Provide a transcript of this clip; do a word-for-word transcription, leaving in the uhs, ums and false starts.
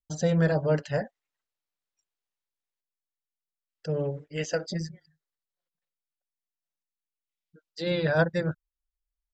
से ही मेरा बर्थ है। तो ये सब चीज। जी हर दिन।